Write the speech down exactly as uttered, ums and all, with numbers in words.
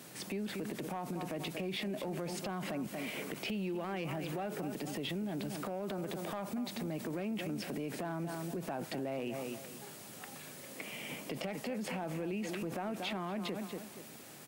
dispute with the Department of Education over staffing. The T U I has welcomed the decision and has called on the department to make arrangements for the exams without delay. Detectives have released without charge